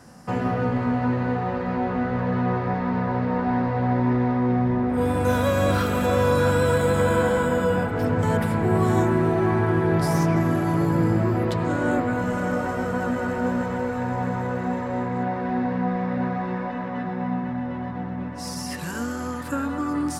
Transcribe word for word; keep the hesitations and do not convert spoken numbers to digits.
Silver moons